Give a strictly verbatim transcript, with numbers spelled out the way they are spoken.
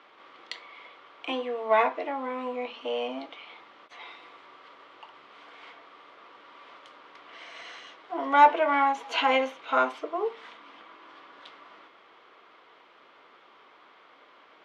and you wrap it around your head. And wrap it around as tight as possible.